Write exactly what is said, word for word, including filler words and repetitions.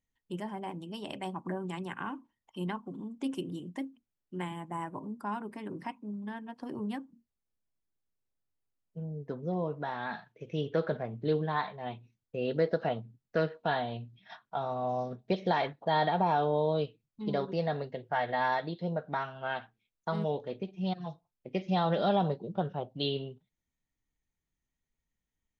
thì có thể làm những cái dãy ban học đơn nhỏ nhỏ, thì nó cũng tiết kiệm diện tích mà bà vẫn có được cái lượng khách nó nó tối ưu nhất. Ừ, đúng rồi bà ạ. Thế thì tôi cần phải lưu lại này. Thế bây giờ tôi phải tôi phải ờ, viết lại ra đã bà ơi. Thì đầu Ừ. tiên là mình cần phải là đi thuê mặt bằng này. Xong Ừ. một cái tiếp theo, cái tiếp theo nữa là mình cũng cần phải tìm